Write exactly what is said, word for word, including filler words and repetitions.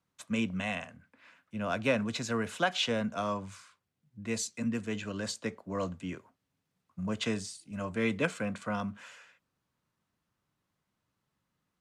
made man, you know, again, which is a reflection of this individualistic worldview, which is, you know, very different from